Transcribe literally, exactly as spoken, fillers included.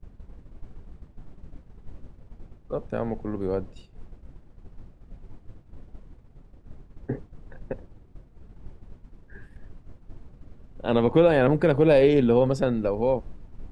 بالظبط يا عم، كله بيودي. انا باكلها يعني، ممكن اكلها ايه اللي هو مثلا لو هو